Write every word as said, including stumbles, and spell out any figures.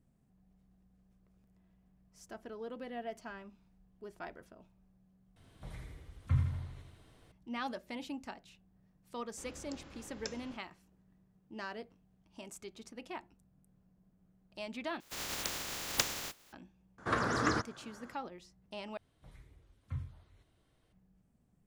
Stuff it a little bit at a time with fiberfill. Now the finishing touch. Fold a six inch piece of ribbon in half. Knot it, hand stitch it to the cap. And you're done. You get to choose the colors and wear